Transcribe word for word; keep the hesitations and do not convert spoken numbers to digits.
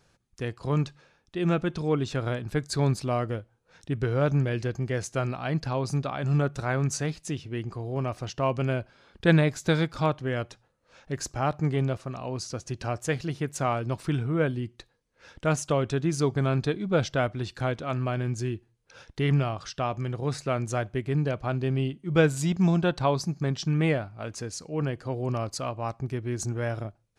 Der Grund: die immer bedrohlichere Infektionslage. Die Behörden meldeten gestern eintausendeinhundertdreiundsechzig wegen Corona Verstorbene, der nächste Rekordwert. Experten gehen davon aus, dass die tatsächliche Zahl noch viel höher liegt. Das deute die sogenannte Übersterblichkeit an, meinen sie. Demnach starben in Russland seit Beginn der Pandemie über siebenhunderttausend Menschen mehr, als es ohne Corona zu erwarten gewesen wäre.